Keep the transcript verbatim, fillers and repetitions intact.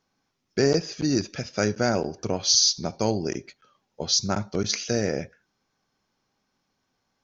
Beth fydd pethau fel dros Nadolig os nad oes lle?